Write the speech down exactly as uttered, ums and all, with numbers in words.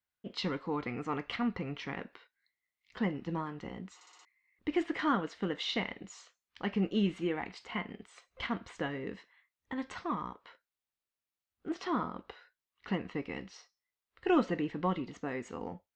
nature recordings on a camping trip?" Clint demanded. "Because the car was full of shit, like an easy erect tent, camp stove, and a tarp." The tarp, Clint figured, could also be for body disposal.